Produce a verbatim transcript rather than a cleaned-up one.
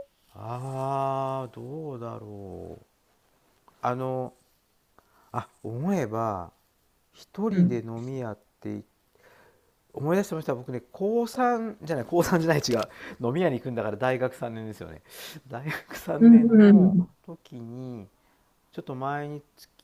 あー、どうだろう。あの、あ、思えば、一人でうん。飲み屋って思い出してました。僕ね、高さんじゃない、高さんじゃない、違う。飲み屋に行くんだから大学さんねんですよね。大学3うん。年のうん。時に、ちょっと前に付